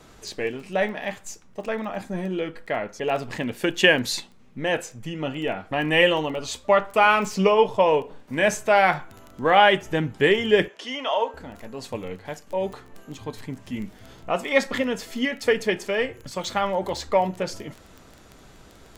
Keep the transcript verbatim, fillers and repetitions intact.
te spelen. Dat lijkt me echt, dat lijkt me nou echt een hele leuke kaart. Oké, laten we beginnen. F U T Champs met Di Maria. Mijn Nederlander met een Spartaans logo. Nesta, Wright, Dembele, Keane ook. Nou, kijk, dat is wel leuk. Hij heeft ook onze grote vriend Keane. Laten we eerst beginnen met vier twee twee twee. En straks gaan we ook als Kalm testen in